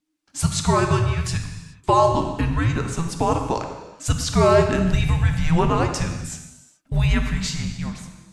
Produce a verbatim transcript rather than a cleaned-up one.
Subscribe on YouTube. Follow and rate us on Spotify. Subscribe and leave a review on iTunes. We appreciate your support.